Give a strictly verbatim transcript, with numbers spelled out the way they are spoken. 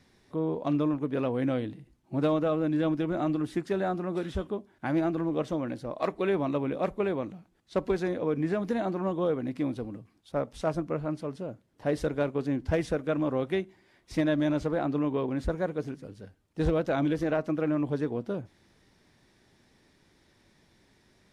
को आन्दोलनको बेला होइन अहिले हुँदा हुँदा अब निजामुद्दिन पनि आन्दोलन शिक्षाले आन्दोलन गरिसक्यो हामी आन्दोलन गर्छौँ भन्ने छ अर्कोले भन्ला बोले अर्कोले भन्ला सबै चाहिँ अब निजामुद्दिन आन्दोलनमा गयो भने के हुन्छ मुलुक शासन प्रशासन चल्छ थाई सरकारको चाहिँ थाई सरकारमा रहेकै सेना मेना सबै आन्दोलन गयो भने सरकार कसरी चल्छ त्यसो भए त हामीले चाहिँ राजतन्त्र ल्याउन खोजेको हो त